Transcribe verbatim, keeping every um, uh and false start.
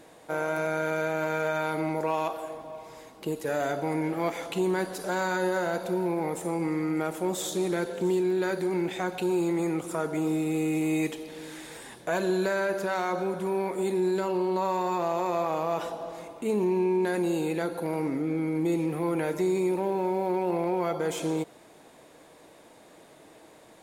أمرا كتاب أحكمت آياته ثم فصلت من لدن حكيم خبير ألا تعبدوا إلا الله إنني لكم منه نذير وبشير.